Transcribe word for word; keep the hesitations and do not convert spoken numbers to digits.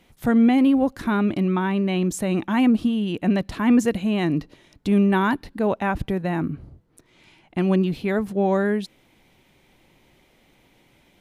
For many will come in my name, saying, I am he, and the time is at hand. Do not go after them. And when you hear of wars